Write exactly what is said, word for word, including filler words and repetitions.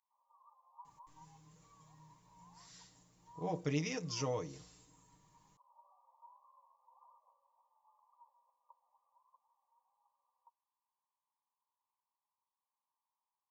О, привет, Джой!